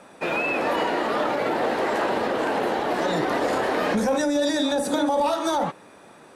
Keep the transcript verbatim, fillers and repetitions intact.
نخليهم يا ليل الناس كل مع بعضنا.